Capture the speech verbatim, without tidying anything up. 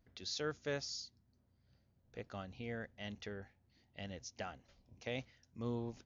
to surface, pick on here, enter, and it's done. Okay, move